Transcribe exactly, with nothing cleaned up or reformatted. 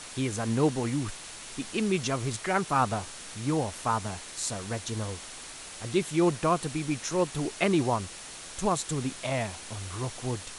He is a noble youth, the image of his grandfather, your father, Sir Reginald. And if your daughter be betrothed to anyone, 'twas to the heir of Rookwood.